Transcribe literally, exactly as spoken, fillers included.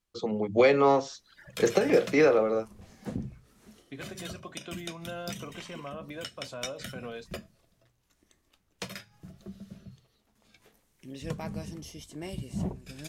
son muy buenos. Está divertida, la verdad. Fíjate que hace poquito vi una, creo que se llamaba Vidas Pasadas, pero es... Er zullen ook wel eens een systematisch.